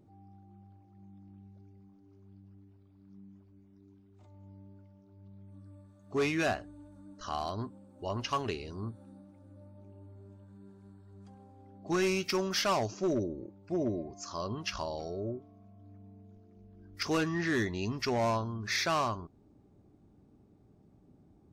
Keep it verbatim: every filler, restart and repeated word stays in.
闺怨，唐·王昌龄。闺中少妇不曾愁，春日凝妆上。